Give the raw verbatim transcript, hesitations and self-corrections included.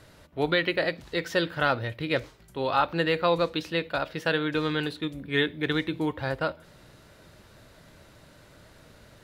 वो बैटरी का एक, एक सेल ख़राब है, ठीक है। तो आपने देखा होगा पिछले काफ़ी सारे वीडियो में मैंने उसकी ग्रेविटी को उठाया था।